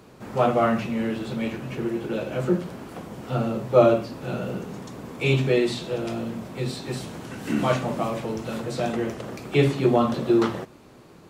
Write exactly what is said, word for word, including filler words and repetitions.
one of our engineers is a major contributor to that effort. Uh, but uh, HBase uh, is, is much more powerful than Cassandra if you want to do